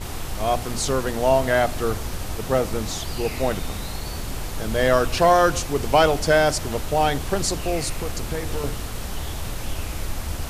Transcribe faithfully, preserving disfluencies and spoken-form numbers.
often serving long after the presidents who appointed them. And they are charged with the vital task of applying principles put to paper